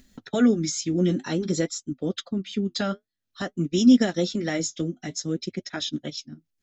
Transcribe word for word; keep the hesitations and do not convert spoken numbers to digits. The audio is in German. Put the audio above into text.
Apollo-Missionen eingesetzten Bordcomputer hatten weniger Rechenleistung als heutige Taschenrechner.